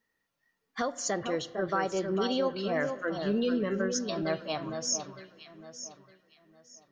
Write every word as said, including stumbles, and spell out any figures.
Health centers provided medical care for Union members and their families.